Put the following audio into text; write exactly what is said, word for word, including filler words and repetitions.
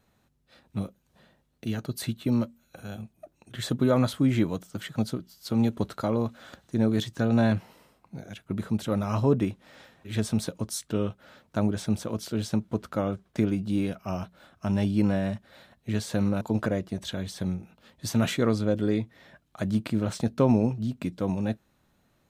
No, já to cítím, když se podívám na svůj život, to všechno, co, co mě potkalo, ty neuvěřitelné, řekl bychom třeba náhody, že jsem se odstl tam, kde jsem se odstl, že jsem potkal ty lidi a, a ne jiné, že jsem konkrétně třeba, že, jsem, že se naši rozvedli a díky vlastně tomu, díky tomu, ne